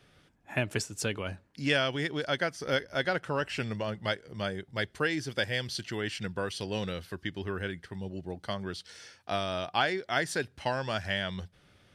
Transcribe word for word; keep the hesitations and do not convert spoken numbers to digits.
ham-fisted segue. Yeah, we, we I got uh, I got a correction among my my my praise of the ham situation in Barcelona for people who are heading to Mobile World Congress. Uh, I I said Parma ham